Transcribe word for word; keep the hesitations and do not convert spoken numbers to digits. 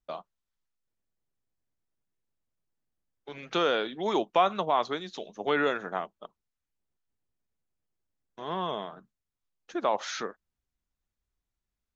的。嗯，对，如果有班的话，所以你总是会认识他们的。嗯，这倒是。